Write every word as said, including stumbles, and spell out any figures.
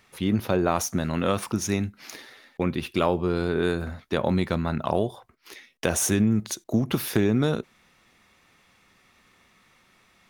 auf jeden Fall Last Man on Earth gesehen und ich glaube, äh, der Omega-Mann auch. Das sind gute Filme.